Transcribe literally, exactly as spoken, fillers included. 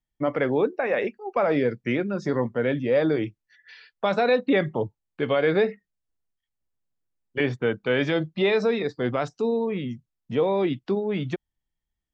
una pregunta y ahí como para divertirnos y romper el hielo y pasar el tiempo. ¿Te parece? Listo, entonces yo empiezo y después vas tú y yo y tú y yo.